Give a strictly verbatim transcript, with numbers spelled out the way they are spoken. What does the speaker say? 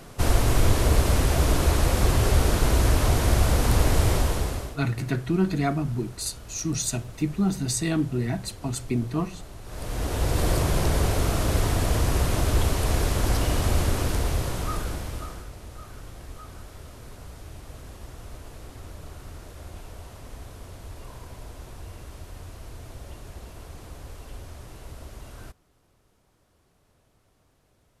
L'arquitectura creava buits, susceptibles de ser empleats pels pintors